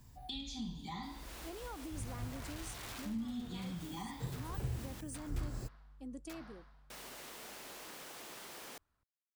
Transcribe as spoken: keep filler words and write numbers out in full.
일층입니다. Any of these languages 문이 열립니다. Not represented in the table.